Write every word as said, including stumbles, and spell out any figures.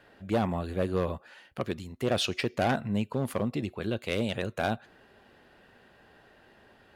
abbiamo a livello proprio di intera società nei confronti di quella che è in realtà